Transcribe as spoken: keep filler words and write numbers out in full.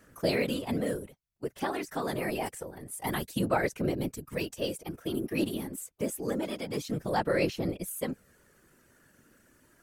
Clarity and mood. With Keller's culinary excellence and I Q Bar's commitment to great taste and clean ingredients, this limited edition collaboration is simple.